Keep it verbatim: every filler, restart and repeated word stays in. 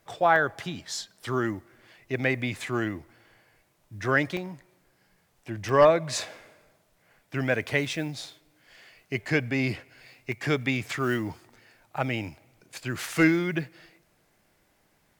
acquire peace through, it may be through drinking, through drugs, through medications. It could be, it could be through, I mean, through food.